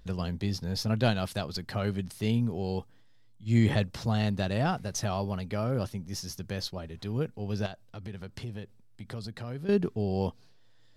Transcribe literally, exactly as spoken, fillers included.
standalone business. And I don't know if that was a COVID thing or you had planned that out. That's how I want to go. I think this is the best way to do it. Or was that a bit of a pivot because of COVID or...